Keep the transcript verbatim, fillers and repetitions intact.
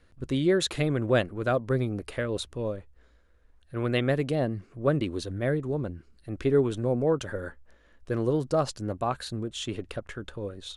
But the years came and went without bringing the careless boy. And when they met again, Wendy was a married woman, and Peter was no more to her than a little dust in the box in which she had kept her toys.